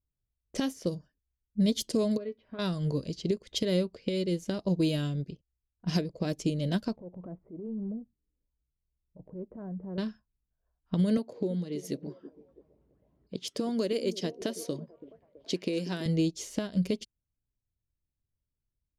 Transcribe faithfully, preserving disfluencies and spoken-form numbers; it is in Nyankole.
Taso n'ekitongore kihango ekirikukirayo kuheereza obuyambi aha bikwatiine n'akakooko ka siriimu, okwetantara hamwe n'okuhuumurizibwa. Ekitongore ekya Taso kikeehandiikisa nk'eki